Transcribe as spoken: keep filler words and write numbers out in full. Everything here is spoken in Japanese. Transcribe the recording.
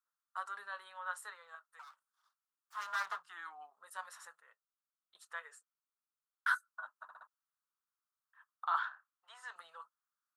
アドレナリンを出せるようになって体内時計を目覚めさせていきたいです。あ、リズムに乗っ